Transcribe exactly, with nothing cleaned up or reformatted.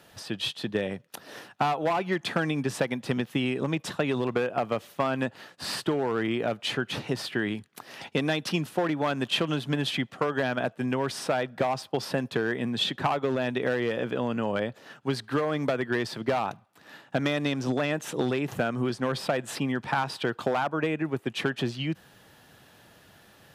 message today. Uh, while you're turning to Second Timothy, let me tell you a little bit of a fun story of church history. In nineteen forty-one, the children's ministry program at the Northside Gospel Center in the Chicagoland area of Illinois was growing by the grace of God. A man named Lance Latham, who was Northside senior pastor, collaborated with the church's youth